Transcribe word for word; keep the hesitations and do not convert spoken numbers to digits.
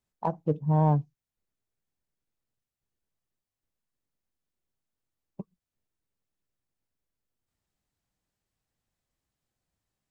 áp lực ha.